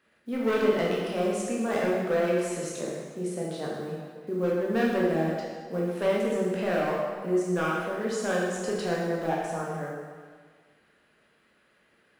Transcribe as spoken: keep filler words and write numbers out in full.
"You would in any case be my own brave sister," he said gently, "who would remember that, when France is in peril, it is not for her sons to turn their backs on her."